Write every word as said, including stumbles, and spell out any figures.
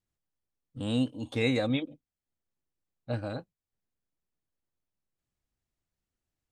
Mm, ok, a mí, ajá.